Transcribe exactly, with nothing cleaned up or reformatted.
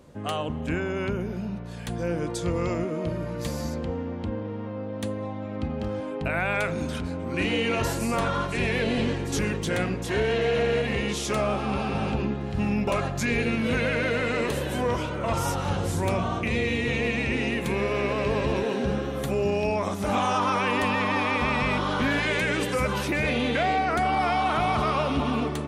Our debtors, and lead us not into temptation, but deliver us from evil. For thine is the kingdom,